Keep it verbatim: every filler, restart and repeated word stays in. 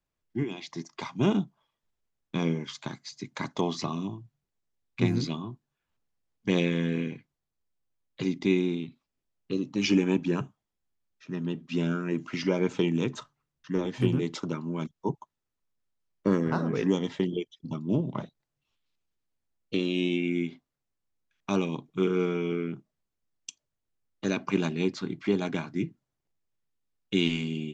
Oui, hein, j'étais gamin, euh, jusqu'à c'était quatorze ans, quinze Mhm. ans. Ben, elle était, elle était, je l'aimais bien. Je l'aimais bien. Et puis, je lui avais fait une lettre. Je lui avais fait une Mhm. lettre d'amour à l'époque. Ah Euh, je lui ouais. avais fait une lettre d'amour, ouais. Et alors, euh, elle a pris la lettre et puis elle a gardé. Et